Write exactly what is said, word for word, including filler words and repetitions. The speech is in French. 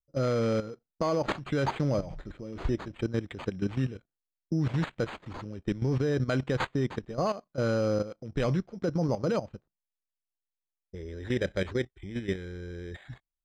euh, par leur situation, alors que ce soit aussi exceptionnelle que celle de Zil, ou juste parce qu'ils ont été mauvais, mal castés, et cetera, euh, ont perdu complètement de leur valeur en fait. Et Ozzy, il a pas joué depuis... Euh...